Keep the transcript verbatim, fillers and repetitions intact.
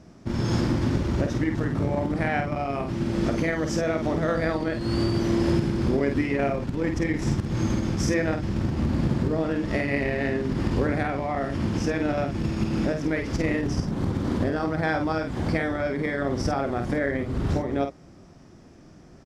That should be pretty cool. I'm gonna have uh, a camera set up on her helmet with the uh, Bluetooth Sena running, and we're gonna have our Sena S M H tens, and I'm gonna have my camera over here on the side of my fairing pointing up.